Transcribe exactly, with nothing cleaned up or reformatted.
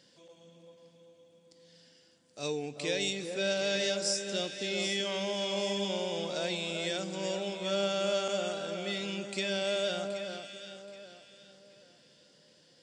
أو كيف يستطيع أن يهرب منك